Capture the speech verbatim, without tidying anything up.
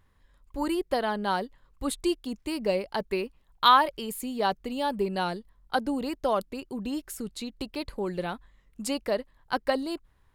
ਪੂਰੀ ਤਰ੍ਹਾਂ ਨਾਲ ਪੁਸ਼ਟੀ ਕੀਤੇ ਗਏ ਅਤੇ ਆਰਏਸੀ ਯਾਤਰੀਆਂ ਦੇ ਨਾਲ, ਅਧੂਰੇ ਤੌਰ ਤੇ ਉਡੀਕ ਸੂਚੀ ਟਿਕਟ ਹੋਲਡਰਾਂ, ਜੇਕਰ ਇਕੱਲੇ